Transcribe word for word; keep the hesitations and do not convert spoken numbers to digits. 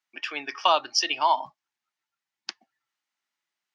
between the club and City Hall.